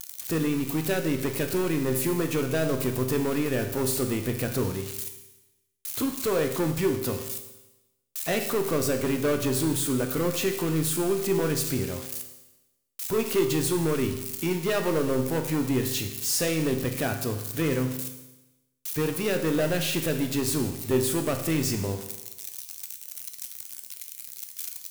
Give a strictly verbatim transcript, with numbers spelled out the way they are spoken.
per le iniquità dei peccatori nel fiume Giordano che poté morire al posto dei peccatori. Tutto è compiuto. Ecco cosa gridò Gesù sulla croce con il suo ultimo respiro. Poiché Gesù morì, il diavolo non può più dirci, sei nel peccato, vero? Per via della nascita di Gesù, del suo battesimo,